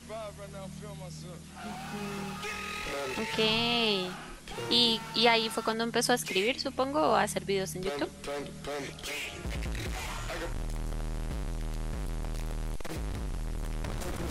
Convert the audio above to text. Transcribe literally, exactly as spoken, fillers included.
Ok. ¿Y, y ahí fue cuando empezó a escribir, supongo, o a hacer videos en YouTube?